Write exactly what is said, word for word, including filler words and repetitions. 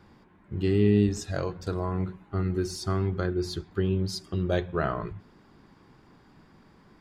Gaye helped along on this song by the Supremes on background.